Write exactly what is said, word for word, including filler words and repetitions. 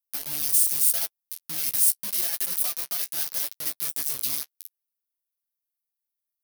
licença, me resfriar e não falou mais nada. Depois desse dia,